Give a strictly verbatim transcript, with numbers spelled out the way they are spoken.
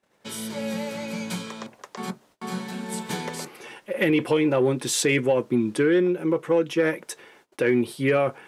At any point I want to save what I've been doing in my project, down here